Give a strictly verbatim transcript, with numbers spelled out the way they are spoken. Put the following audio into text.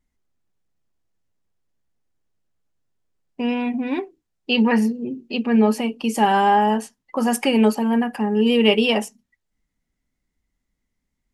Ujú. Y pues, y pues no sé, quizás cosas que no salgan acá en librerías.